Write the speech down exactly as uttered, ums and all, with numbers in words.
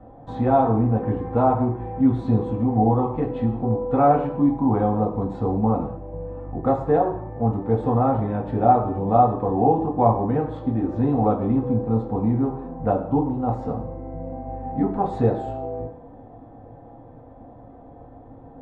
o inacreditável e o senso de humor ao que é tido como trágico e cruel na condição humana. O castelo, onde o personagem é atirado de um lado para o outro com argumentos que desenham o labirinto intransponível da dominação. E o processo,